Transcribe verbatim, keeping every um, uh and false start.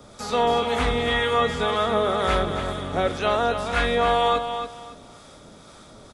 صبحی واسه من هر جا هست نیاد